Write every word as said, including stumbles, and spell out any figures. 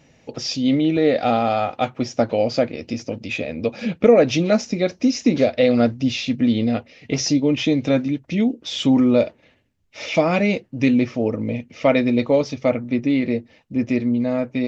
simile a, a questa cosa che ti sto dicendo. Però la ginnastica artistica è una disciplina e si concentra di più sul fare delle forme, fare delle cose, far vedere determinate